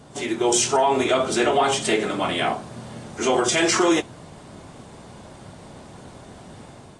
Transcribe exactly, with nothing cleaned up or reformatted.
to go strongly up because they don't want you taking the money out. There's over ten trillion